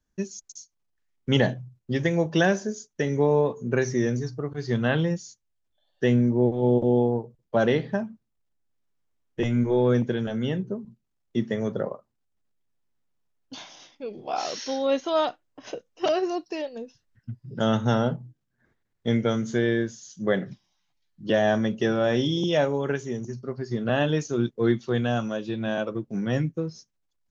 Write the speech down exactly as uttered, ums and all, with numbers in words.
Es- Mira, yo tengo clases, tengo residencias profesionales, tengo pareja, tengo entrenamiento y tengo trabajo. Wow, todo eso, todo eso tienes. Ajá. Entonces, bueno, ya me quedo ahí, hago residencias profesionales. Hoy, hoy fue nada más llenar documentos.